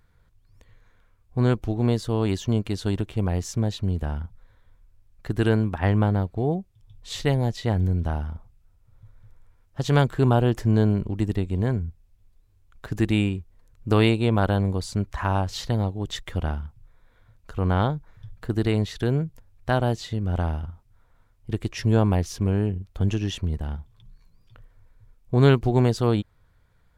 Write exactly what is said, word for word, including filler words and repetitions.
오늘 복음에서 예수님께서 이렇게 말씀하십니다. 그들은 말만 하고 실행하지 않는다. 하지만 그 말을 듣는 우리들에게는 그들이 너에게 말하는 것은 다 실행하고 지켜라. 그러나 그들의 행실은 따르지 마라. 이렇게 중요한 말씀을 던져주십니다. 오늘 복음에서